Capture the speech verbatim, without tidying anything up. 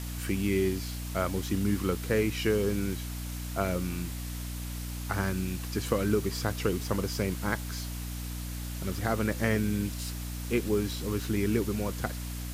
for years. Um, obviously moved locations, um, and just felt a little bit saturated with some of the same acts. And obviously having the ends, it was obviously a little bit more attached